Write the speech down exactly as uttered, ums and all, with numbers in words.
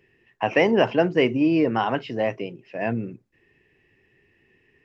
هتلاقي ان الافلام زي دي ما عملش زيها تاني، فاهم؟